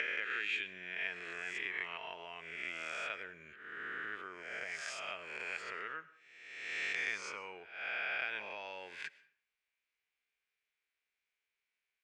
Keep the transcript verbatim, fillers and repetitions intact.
decoration and landscaping along the southern river banks of the West River. And so that involved